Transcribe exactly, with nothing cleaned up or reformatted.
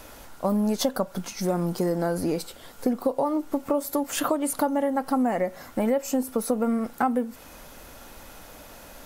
On nie czeka pod drzwiami, kiedy nas zjeść, tylko on po prostu przychodzi z kamery na kamerę. Najlepszym sposobem, aby